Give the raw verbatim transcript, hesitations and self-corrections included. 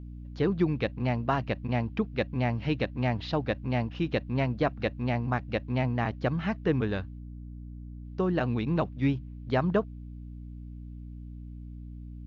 Chéo dung gạch ngang ba gạch ngang trúc gạch ngang hay gạch ngang sau gạch ngang khi gạch ngang giáp gạch ngang mạc gạch ngang na chấm html. Tôi là Nguyễn Ngọc Duy, Giám đốc